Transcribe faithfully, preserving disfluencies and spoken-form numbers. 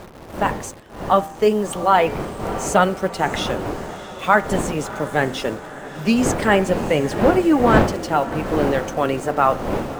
effects of things like sun protection, heart disease prevention, these kinds of things. What do you want to tell people in their twenties about